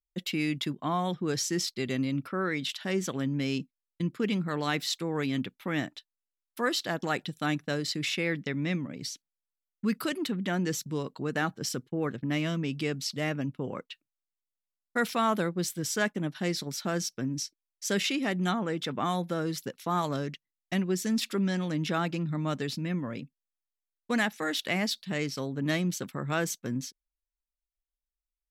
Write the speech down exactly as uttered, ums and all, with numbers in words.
gratitude to all who assisted and encouraged Hazel and me in putting her life story into print. First, I'd like to thank those who shared their memories. We couldn't have done this book without the support of Naomi Gibbs Davenport. Her father was the second of Hazel's husbands, so she had knowledge of all those that followed and was instrumental in jogging her mother's memory. When I first asked Hazel the names of her husbands,